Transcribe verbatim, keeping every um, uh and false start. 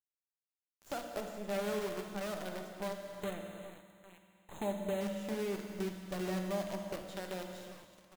Such a scenario will require a response that commensurate with the level of that challenge.